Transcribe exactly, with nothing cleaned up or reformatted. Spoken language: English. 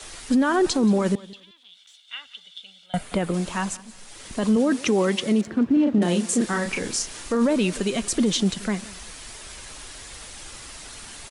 It was not until more than after the king had left Devlin Castle that Lord George and his company of knights and archers were ready for the expedition to France.